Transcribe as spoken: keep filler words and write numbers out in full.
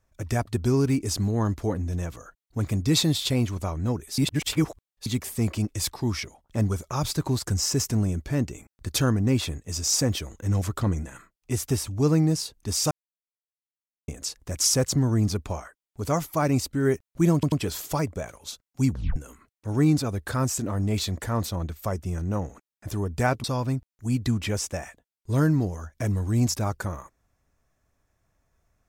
Adaptability is more important than ever. When conditions change without notice, strategic thinking is crucial. And with obstacles consistently impending, determination is essential in overcoming them. It's this willingness, decisiveness, that sets Marines apart. With our fighting spirit, we don't just fight battles, we win them. Marines are the constant our nation counts on to fight the unknown. And through adaptive solving, we do just that. Learn more at marines dot com.